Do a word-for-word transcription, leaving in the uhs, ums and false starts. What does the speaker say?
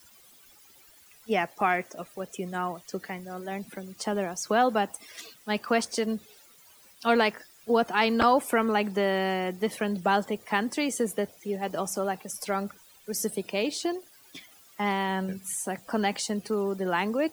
yeah, part of what you know to kind of learn from each other as well. But my question, or like what I know from like the different Baltic countries, is that you had also like a strong Russification and a connection to the language.